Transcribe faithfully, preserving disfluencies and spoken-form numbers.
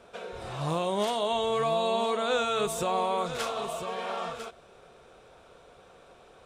हमारा